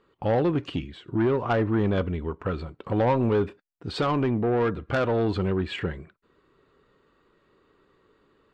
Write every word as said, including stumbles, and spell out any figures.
All of the keys, real ivory and ebony, were present, along with the sounding board, the pedals, and every string.